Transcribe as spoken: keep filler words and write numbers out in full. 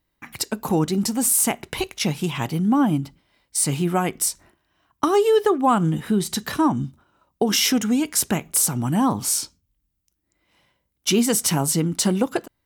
act according to the set picture he had in mind. So he writes, "Are you the one who's to come, or should we expect someone else?" Jesus tells him to look at